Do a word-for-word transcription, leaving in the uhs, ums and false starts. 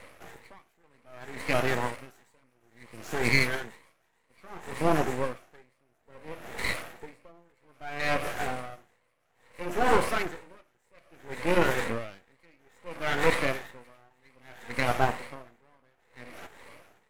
The trunk's really bad. He's got it all disassembled, as you can see here. The trunk was one of the worst pieces, but it, these bones were bad. Uh, it was one of those things that looked deceptively good. Right. Until you stood there and looked at it so long, even after the guy back the car and brought it. And